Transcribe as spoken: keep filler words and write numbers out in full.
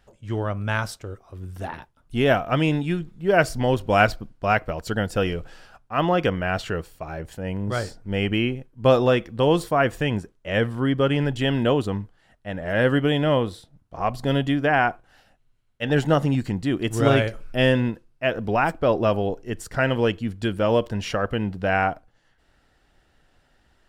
you're a master of that. Yeah, I mean, you you ask most black black belts, they're going to tell you, I'm like a master of five things, right? Maybe, but like those five things, everybody in the gym knows them, and everybody knows Bob's going to do that, and there's nothing you can do. It's right. like, and at a black belt level, it's kind of like you've developed and sharpened that